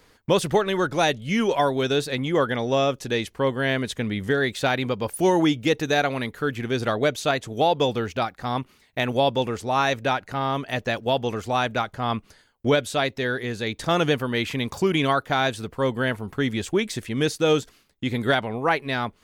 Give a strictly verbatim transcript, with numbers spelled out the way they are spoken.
Most importantly, we're glad you are with us, and you are going to love today's program. It's going to be very exciting. But before we get to that, I want to encourage you to visit our websites, wall builders dot com and wall builders live dot com. At that wall builders live dot com website, there is a ton of information, including archives of the program from previous weeks. If you missed those, you can grab them right now